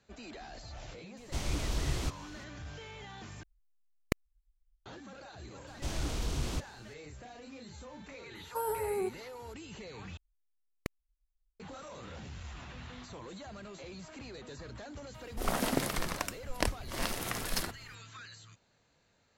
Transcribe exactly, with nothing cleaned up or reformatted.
Mentiras. En este Alfa Radio. De estar en el showcase de Origen Ecuador. Solo llámanos e inscríbete acertando las preguntas. ¿Verdadero o falso?